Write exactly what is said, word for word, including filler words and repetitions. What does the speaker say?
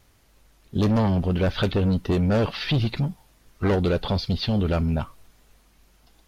Les membres de la fraternité meurent physiquement lors de la transmission de l'Amna.